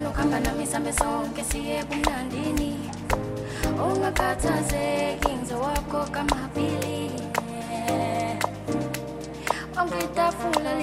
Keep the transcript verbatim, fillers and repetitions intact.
Lokamba nami sambe sonke siye kumnandini ungakhathazeki ngizowakho kamabili ongitafula